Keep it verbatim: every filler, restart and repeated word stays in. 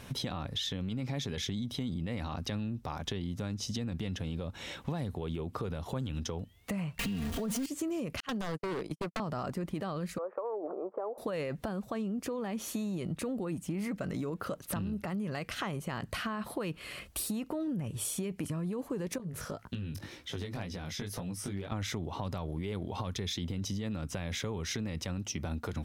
一天啊，是明天开始的十一天以内啊，将把这一段期间呢变成一个外国游客的欢迎周。对，嗯，我其实今天也看到就有一些报道，就提到了说首尔五名将会办欢迎周来吸引中国以及日本的游客。咱们赶紧来看一下，它会提供哪些比较优惠的政策。嗯，首先看一下，是从四月二十五号到五月五号这十一天期间呢，在首尔市内将举办各种